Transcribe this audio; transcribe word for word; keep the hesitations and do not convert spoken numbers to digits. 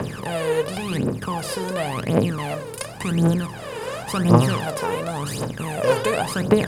øh, len på siden af en af pyramiderne, som han selv har tegnet os, øh, og dør så der.